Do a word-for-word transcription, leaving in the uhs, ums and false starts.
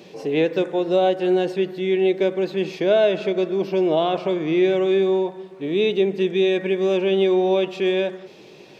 Светоподательно светильника, просвещающего душу нашу верою, видим Тебе, преблажение Отче,